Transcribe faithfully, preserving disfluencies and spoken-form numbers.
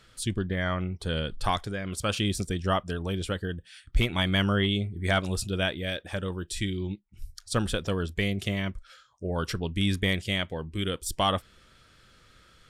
super down to talk to them, especially since they dropped their latest record, Paint My Memory. If you haven't listened to that yet, head over to Somerset Thrower's Bandcamp or Triple B's Bandcamp or boot up Spotify.